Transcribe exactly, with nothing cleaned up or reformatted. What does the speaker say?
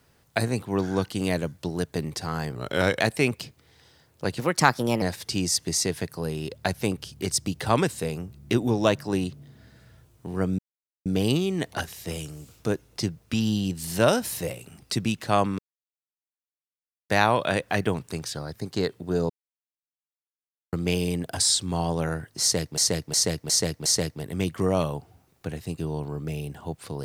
I think we're looking at a blip in time. I, I think, like, if we're talking N F Ts specifically, I think it's become a thing. It will likely remain a thing, but to be the thing, to become bow, I, I don't think so. I think it will remain a smaller segment, segment, segment, segment, segment. It may grow, but I think it will remain, hopefully,